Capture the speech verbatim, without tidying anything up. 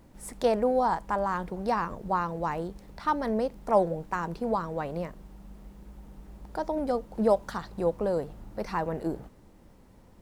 สเกดูลตารางทุกอย่างวางไว้ถ้ามันไม่ตรงตามที่วางไว้เนี่ยก็ต้องยกยกค่ะยกเลยไปถ่ายวันอื่น